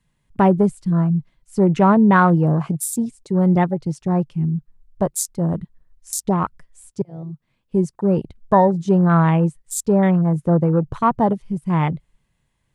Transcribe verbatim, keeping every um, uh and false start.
By this time, Sir John Malyoe had ceased to endeavour to strike him, but stood, stock still, his great bulging eyes staring as though they would pop out of his head.